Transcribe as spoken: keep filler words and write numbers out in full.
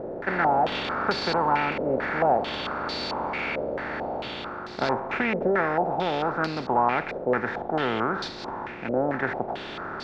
the knot to fit around each leg. I've pre-drilled holes in the blocks for the screws, and now I'm just